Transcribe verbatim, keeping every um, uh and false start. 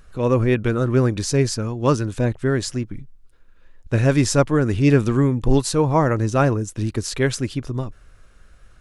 although he had been unwilling to say so, was in fact very sleepy. The heavy supper and the heat of the room pulled so hard on his eyelids that he could scarcely keep them up.